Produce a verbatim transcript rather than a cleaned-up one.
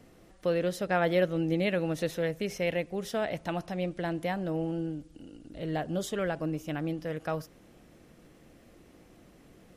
Poderoso caballero don dinero, como se suele decir. Si hay recursos, estamos también planteando un, el, no solo el acondicionamiento del cauce.